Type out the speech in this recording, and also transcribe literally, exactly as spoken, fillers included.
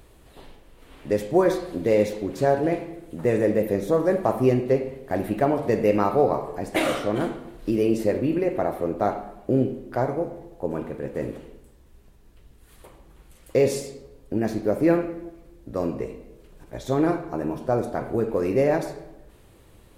Después de escucharle, desde el defensor del paciente, calificamos de demagoga a esta persona y de inservible para afrontar un cargo como el que pretende. Es una situación donde la persona ha demostrado estar hueco de ideas,